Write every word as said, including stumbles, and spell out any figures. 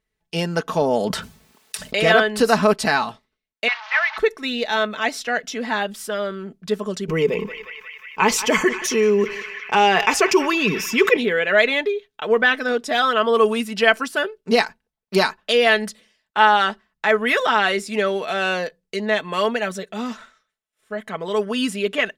in the cold. Get and, up to the hotel. And very quickly, um, I start to have some difficulty breathing. I start to, uh, I start to wheeze. You can hear it, right, Andy? We're back in the hotel, and I'm a little wheezy Jefferson. Yeah, yeah. And uh, I realized, you know, uh, in that moment, I was like, oh, frick, I'm a little wheezy. Again,